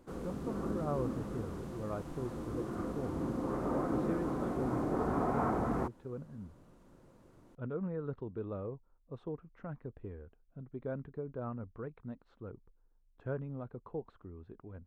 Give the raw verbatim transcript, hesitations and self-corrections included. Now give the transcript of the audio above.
Just on the brow of the hill where I paused to look before me, the series of storms came to an end, and only a little below a sort of track appeared and began to go down a breakneck slope, turning like a corkscrew as it went.